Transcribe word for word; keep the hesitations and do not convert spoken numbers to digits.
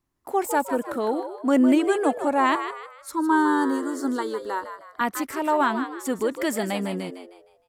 खरसाफोरखौ मोन्नैबो नखरा समानै रुजुनलायोब्ला आथिखालाव आं जोबोद गोजोन्नाय मोनो।